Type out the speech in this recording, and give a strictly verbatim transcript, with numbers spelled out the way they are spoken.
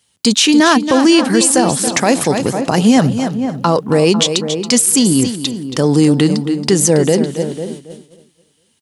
Did she not believe herself trifled with by him, outraged, deceived, deluded, deserted?